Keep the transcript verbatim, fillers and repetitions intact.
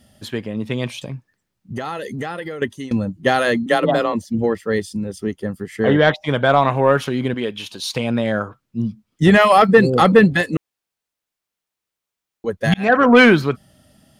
this weekend? Anything interesting? Got it. Got to go to Keeneland. Got to got to yeah. bet on some horse racing this weekend for sure. Are you actually going to bet on a horse, or are you going to be a, just a stand there? You know, I've been I've been betting with that. You never lose with